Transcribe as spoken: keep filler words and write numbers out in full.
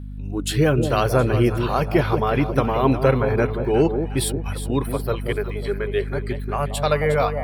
مجھے اندازہ نہیں تھا کہ ہماری تمام تر محنت کو اس بھرپور فصل کے نتیجے میں دیکھنا کتنا اچھا لگے گا۔